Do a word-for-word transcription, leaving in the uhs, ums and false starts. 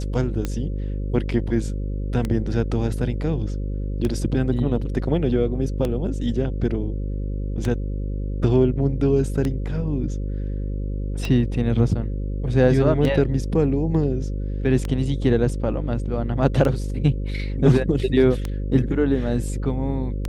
espaldas, ¿sí? Porque pues también, o sea, todo va a estar en caos. Yo lo estoy pensando como una Y, parte como, bueno, yo hago mis palomas y ya, pero, o sea, todo el mundo va a estar en caos. sí, tienes razón. O sea, Y eso van a da miedo. matar mis palomas. Pero es que ni siquiera las palomas lo van a matar a usted. O No, sea, en serio, el problema es como